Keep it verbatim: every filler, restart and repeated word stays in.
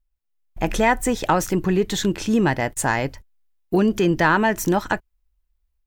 erklärt sich aus dem politischen Klima der Zeit und den damals noch